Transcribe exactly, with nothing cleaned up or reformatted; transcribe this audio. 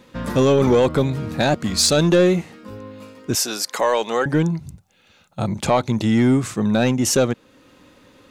Hello and welcome. Happy Sunday. This is Carl Nordgren. I'm talking to you from ninety-seven